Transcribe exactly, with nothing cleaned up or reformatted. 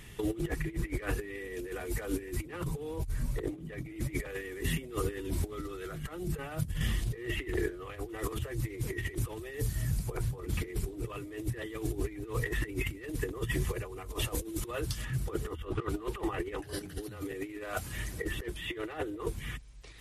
Muchas críticas de, del alcalde de Tinajo, eh, muchas críticas de vecinos del pueblo de La Santa. Es decir, no es una cosa que, que se tome pues porque puntualmente haya ocurrido ese incidente, ¿no? Si fuera una cosa puntual, pues nosotros no tomaríamos ninguna medida excepcional, ¿no?